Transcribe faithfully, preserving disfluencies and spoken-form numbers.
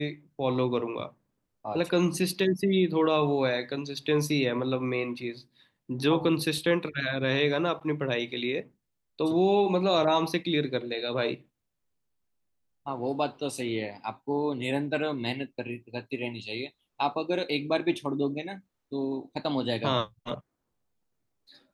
Follow करूंगा। मतलब अच्छा। कंसिस्टेंसी थोड़ा वो है, कंसिस्टेंसी है मतलब मेन चीज। जो हाँ। कंसिस्टेंट रह, रहेगा ना अपनी पढ़ाई के लिए, तो ठीक। वो मतलब आराम से क्लियर कर लेगा भाई। हाँ वो बात तो सही है, आपको निरंतर मेहनत कर करती रहनी चाहिए। आप अगर एक बार भी छोड़ दोगे ना तो खत्म हो जाएगा। हाँ हाँ।